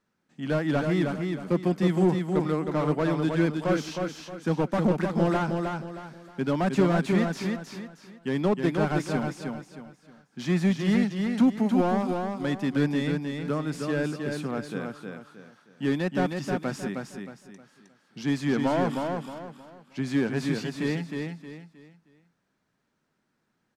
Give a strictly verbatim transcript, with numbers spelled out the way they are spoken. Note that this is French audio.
Il, a, il arrive, arrive. Repentez-vous, comme le, car le royaume de Dieu est proche. C'est encore pas complètement là. Mais dans Matthieu vingt-huit, il y a une autre déclaration. Jésus dit, tout pouvoir m'a été donné dans le ciel et sur la terre. Il y a une étape qui s'est passée. Jésus est mort, Jésus est ressuscité.